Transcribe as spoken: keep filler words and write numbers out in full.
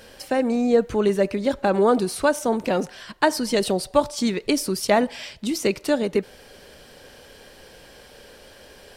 familles pour les accueillir. Pas moins de soixante-quinze associations sportives et sociales du secteur étaient